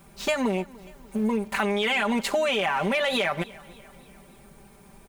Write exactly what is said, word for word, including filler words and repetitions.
เชี่ยมึงมึงทำงี้ได้เหรอมึงช่วยอ่ะไม่ละเอียด